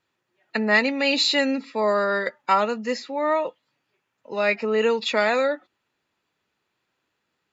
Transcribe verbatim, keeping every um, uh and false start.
an animation for Out of This World, like a little trailer.